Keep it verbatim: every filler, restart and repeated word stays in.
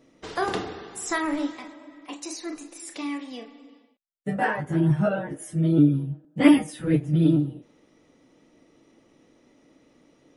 Oh, sorry. I, I just wanted to scare you. The button hurts me. Dance with me.